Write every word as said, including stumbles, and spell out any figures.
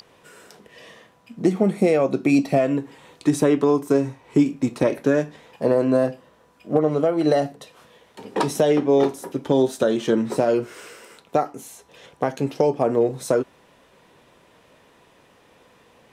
This one here, the B ten, disables the heat detector, and then the one on the very left disables the pull station. So that's my control panel. So